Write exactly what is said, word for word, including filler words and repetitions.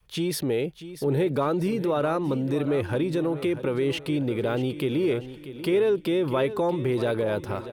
चीस में, उन्हें गांधी द्वारा मंदिर में हरिजनों के प्रवेश की निगरानी के लिए केरल के वैकोम भेजा गया था।